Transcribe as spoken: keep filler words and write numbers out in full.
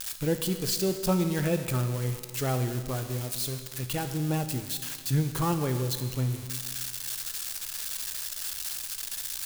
Better keep a still tongue in your head, Conway, dryly replied the officer, and Captain Matthews, to whom Conway was complaining.